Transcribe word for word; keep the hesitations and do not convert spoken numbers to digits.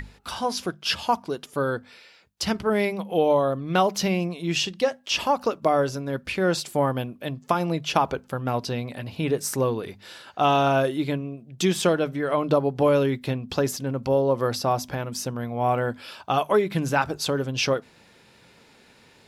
calls for chocolate for tempering or melting. You should get chocolate bars in their purest form and, and finely chop it for melting and heat it slowly. Uh, you can do sort of your own double boiler. You can place it in a bowl over a saucepan of simmering water, uh, or you can zap it sort of in short